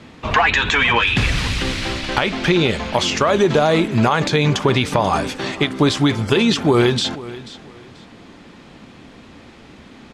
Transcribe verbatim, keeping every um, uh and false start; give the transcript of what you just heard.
Brighter to U A E. eight p.m. Australia Day nineteen twenty-five. It was with these words